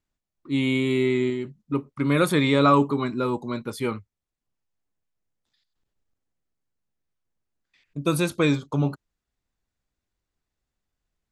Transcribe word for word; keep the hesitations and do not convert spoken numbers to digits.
Y lo primero sería la documen- la documentación. Entonces, pues como